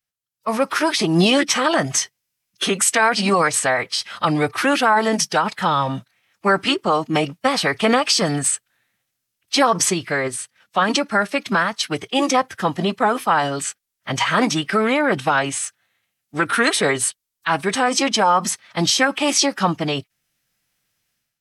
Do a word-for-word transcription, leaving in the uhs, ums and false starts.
or recruiting new talent? Kickstart your search on recruit ireland dot com, where people make better connections. Job seekers, find your perfect match with in-depth company profiles and handy career advice. Recruiters, advertise your jobs and showcase your company